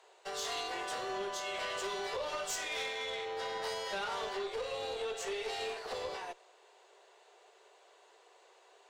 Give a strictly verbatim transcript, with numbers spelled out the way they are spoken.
记住记住过去，让我拥有最后爱。